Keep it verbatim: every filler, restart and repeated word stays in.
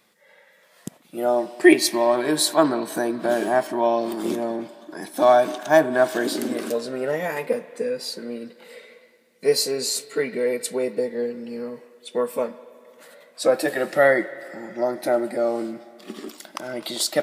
you know, pretty small. It was a fun little thing, but after all, you know, I thought, I have enough racing vehicles. I mean, I, I got this. I mean, this is pretty great. It's way bigger, and, you know, it's more fun. So I took it apart a long time ago, and I just kept